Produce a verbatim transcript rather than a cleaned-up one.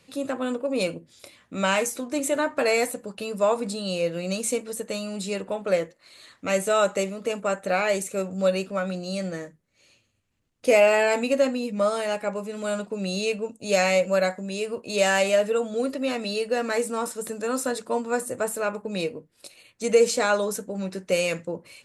quem tá morando comigo. Mas tudo tem que ser na pressa, porque envolve dinheiro e nem sempre você tem um dinheiro completo. Mas ó, teve um tempo atrás que eu morei com uma menina que era amiga da minha irmã, ela acabou vindo morando comigo e aí morar comigo e aí ela virou muito minha amiga, mas nossa, você não tem noção de como vaci- vacilava comigo. De deixar a louça por muito tempo,